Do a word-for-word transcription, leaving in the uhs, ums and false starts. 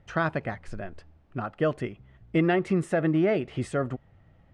Traffic accident. Not guilty. In nineteen seventy-eight, he served